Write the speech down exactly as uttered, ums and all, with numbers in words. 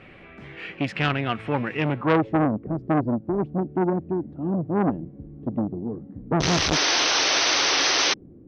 He's counting on former Immigration and Customs Enforcement Director Tom Herman to do the work.